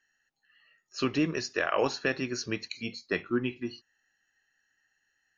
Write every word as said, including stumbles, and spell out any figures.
Zudem ist er auswärtiges Mitglied der Königl.